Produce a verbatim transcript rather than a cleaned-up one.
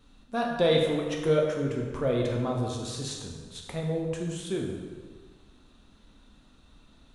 That day for which Gertrude had prayed her mother's assistance came all too soon.